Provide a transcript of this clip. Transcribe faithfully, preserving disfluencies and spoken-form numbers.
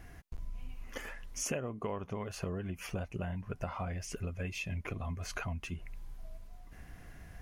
Cerro Gordo is a really flat land with the highest elevation in Columbus County.